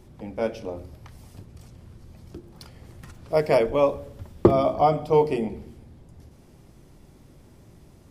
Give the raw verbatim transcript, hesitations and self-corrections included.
in Bachelor. Okay, well, uh, I'm talking